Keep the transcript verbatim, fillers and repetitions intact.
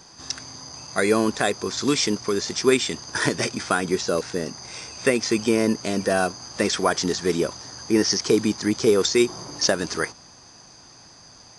are your own type of solution for the situation that you find yourself in. Thanks again, and uh, thanks for watching this video. Again, this is K B three K O C seven three.